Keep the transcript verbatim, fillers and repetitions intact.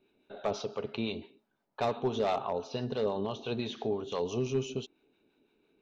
passa per aquí: cal posar al centre del nostre discurs els usos socials.